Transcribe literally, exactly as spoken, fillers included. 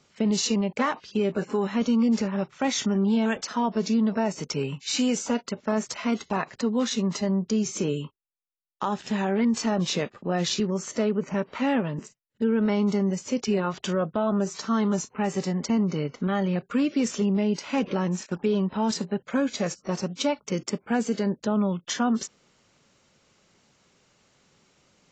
finishing a gap year before heading into her freshman year at Harvard University. She is set to first head back to Washington, D C after her internship, where she will stay with her parents, who remained in the city after Obama's time as president ended. Malia previously made headlines for being part of the protest that objected to President Donald Trump's